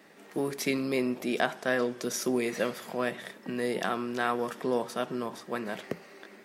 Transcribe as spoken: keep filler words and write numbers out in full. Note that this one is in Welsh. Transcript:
Wyt ti'n mynd i adael dy swydd am chwech neu am naw o'r gloch ar nos Wener?